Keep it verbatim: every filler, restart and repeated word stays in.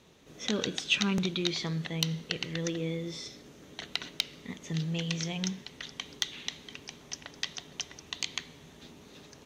So it's trying to do something. It really is. That's amazing.